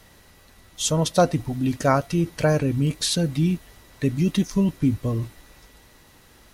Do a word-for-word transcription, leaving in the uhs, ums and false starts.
Sono stati pubblicati tre remix di "The Beautiful People".